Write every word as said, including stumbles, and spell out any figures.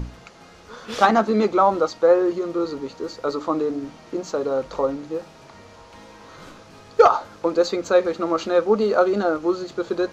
Keiner will mir glauben, dass Bell hier ein Bösewicht ist, also von den Insider-Trollen hier. Ja, und deswegen zeige ich euch nochmal schnell, wo die Arena, wo sie sich befindet.